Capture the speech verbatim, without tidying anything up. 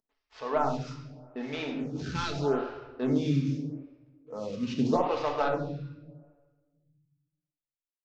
Sarat, it means Chazir, it means Mishkizot or something.